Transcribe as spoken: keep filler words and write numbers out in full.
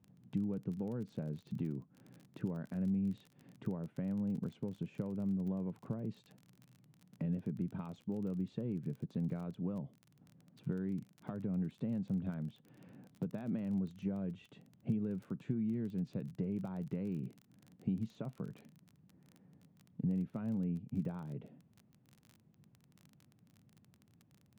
do what the Lord says to do to our enemies, to our family. We're supposed to show them the love of Christ. And if it be possible, they'll be saved if it's in God's will. It's very hard to understand sometimes. But that man was judged. He lived for two years and said day by day he, he suffered. And then he finally, he died.